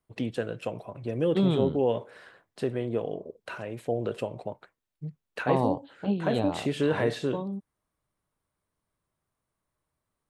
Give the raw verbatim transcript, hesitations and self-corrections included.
地震的状况，也没有听说过这边有台风的状况。嗯台风，哦，哎台风呀，其实还是台风，